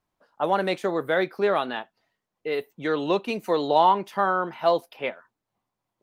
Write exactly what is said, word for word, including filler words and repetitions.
I want to make sure we're very clear on that. If you're looking for long-term health care,